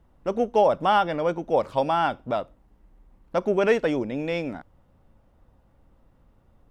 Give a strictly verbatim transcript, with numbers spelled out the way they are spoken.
แล้วกูโกรธมากเลยนะเว้ยกูโกรธเขามากแบบแล้วกูก็ได้แต่อยู่นิ่งๆอ่ะ